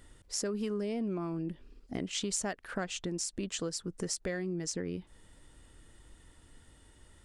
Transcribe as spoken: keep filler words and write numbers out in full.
So he lay and moaned, and she sat crushed and speechless with despairing misery.